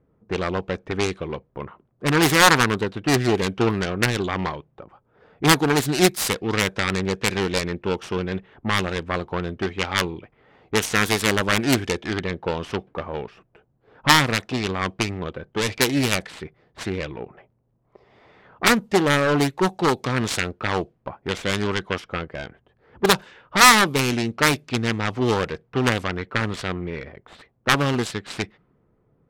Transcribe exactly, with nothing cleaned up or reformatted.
Tila lopetti viikonloppuna. En olisi arvannut, että tyhjyyden tunne on näin lamauttava. Ihan kun olisin itse uretaanin ja teryleenin tuoksuinen maalarin valkoinen tyhjä halli, jossa on sisällä vain yhdet yhden koon sukkahousut. Haarakiila on pingotettu, ehkä iäksi sieluuni. Anttila oli koko kansan kauppa, jossa en juuri koskaan käynyt. Mutta haaveilin kaikki nämä vuodet tulevani kansanmieheksi, tavalliseksi